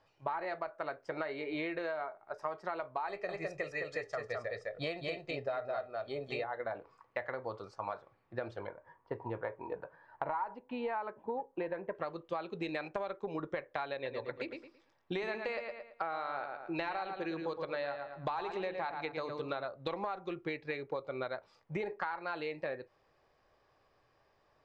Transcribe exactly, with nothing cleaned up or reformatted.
భార్యాభర్తల చిన్న ఏడు సంవత్సరాల బాలికల్ని తీసుకెళ్లి చంపేశారు. ఏంటి దారుణాలు, ఏంటి ఆగడాలు, ఎక్కడికి పోతుంది సమాజం? ఇది అంశం మీద చర్చించే ప్రయత్నం చేద్దాం. రాజకీయాలకు లేదంటే ప్రభుత్వాలకు దీన్ని ఎంతవరకు ముడిపెట్టాలి అనేది ఒకటి, లేదంటే ఆ నేరాలు పెరిగిపోతున్నాయా, బాలికలే టార్గెట్ అవుతున్నారా, దుర్మార్గులు పేటరేగిపోతున్నారా, దీనికి కారణాలు ఏంటి అనేది